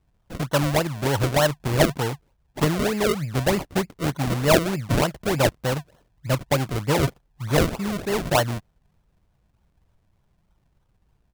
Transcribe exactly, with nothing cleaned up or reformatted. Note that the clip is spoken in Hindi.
सितंबर दो हज़ार तेरह को चेन्नई में दुबई स्थित एक मलयाली डांस के डॉक्टर बचपन के दोस्त जयश्री से शादी